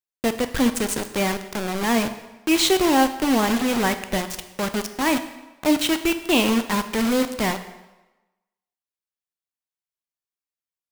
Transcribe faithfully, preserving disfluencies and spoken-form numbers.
said the princess's danced on the night, he should have the one he liked best for his wife, and should be king after his death.